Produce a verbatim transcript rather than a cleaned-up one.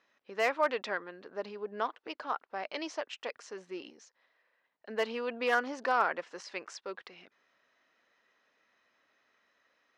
He therefore determined that he would not be caught by any such tricks as these, and that he would be on his guard if the Sphinx spoke to him.